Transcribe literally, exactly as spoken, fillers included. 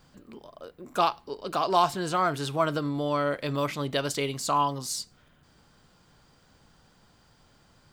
got got lost in his arms is one of the more emotionally devastating songs